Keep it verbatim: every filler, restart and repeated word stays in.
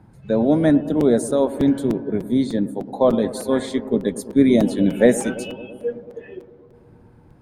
The woman threw herself into revision for college so she could experience university.